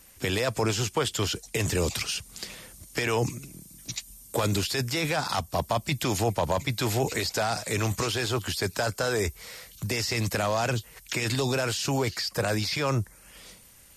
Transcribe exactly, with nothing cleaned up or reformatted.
pelea por esos puestos, entre otros. Pero cuando usted llega a Papá Pitufo, Papá Pitufo está en un proceso que usted trata de desentrabar, que es lograr su extradición.